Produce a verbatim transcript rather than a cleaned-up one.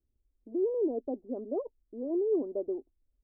దీని నేపథ్యంలో ఏమీ ఉండదు.